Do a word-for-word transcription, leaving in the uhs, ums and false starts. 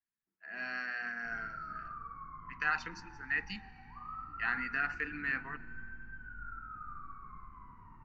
آه بتاع شمس الزناتي، يعني ده فيلم برضه.